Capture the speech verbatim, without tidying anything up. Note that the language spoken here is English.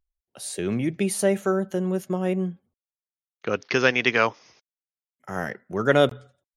assume you'd be safer than with mine. Good, because I need to go. All right, we're gonna